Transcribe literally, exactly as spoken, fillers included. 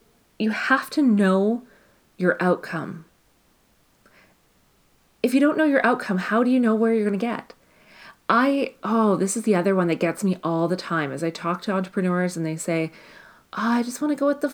you have to know your outcome. If you don't know your outcome, how do you know where you're going to get? I, oh, this is the other one that gets me all the time as I talk to entrepreneurs and they say, oh, I just want to go with the